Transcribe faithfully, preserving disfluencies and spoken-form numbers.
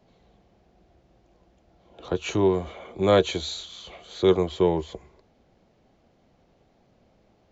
хочу начос с сырным соусом